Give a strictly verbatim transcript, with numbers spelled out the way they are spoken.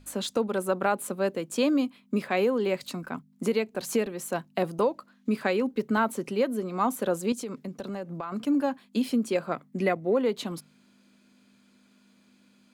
Чтобы разобраться в этой теме, Михаил Лехченко, директор сервиса F-Doc. Михаил пятнадцать лет занимался развитием интернет-банкинга и финтеха для более чем